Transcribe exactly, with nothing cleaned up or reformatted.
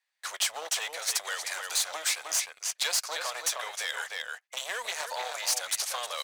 which will take us to where we have the solutions. Just click on it to go there. And here we have all these steps to follow.